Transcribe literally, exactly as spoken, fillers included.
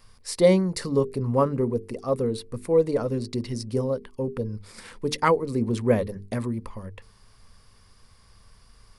staying to look and wonder with the others before the others did his gillet open, which outwardly was red in every part.